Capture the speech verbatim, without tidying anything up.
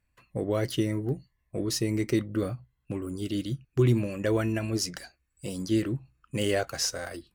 obwa kyenvu obusengekeddwa mu lunyiriri buli munda wa nnamuziga enjeru n'ey'akasaayi.